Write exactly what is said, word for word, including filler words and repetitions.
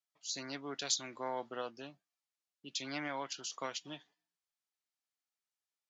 Czy nie był czasem gołobrody i czy nie miał oczu skośnych?